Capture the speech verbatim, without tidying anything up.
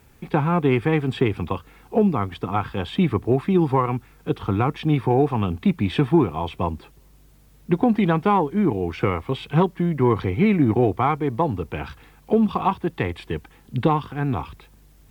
De H D vijfenzeventig, ondanks de agressieve profielvorm, het geluidsniveau van een typische voorasband. De Continental Euro-service helpt u door geheel Europa bij bandenpech, ongeacht het tijdstip, dag en nacht.